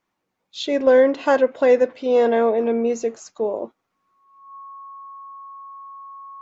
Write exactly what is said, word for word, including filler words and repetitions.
She learned how to play the piano in a music school.